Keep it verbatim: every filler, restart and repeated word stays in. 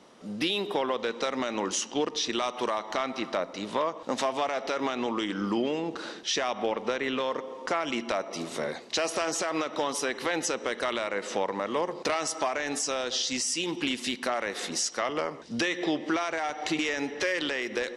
dincolo de termenul scurt și latura cantitativă, în favoarea termenului lung și a abordărilor calitative. Aceasta înseamnă consecvență pe calea reformelor, transparență și simplificare fiscală, decuplarea clientelei de